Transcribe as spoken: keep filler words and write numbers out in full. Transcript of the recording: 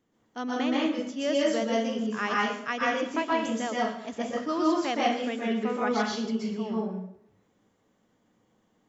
A man with tears welling in his eyes identified himself as a close family friend before rushing into the home.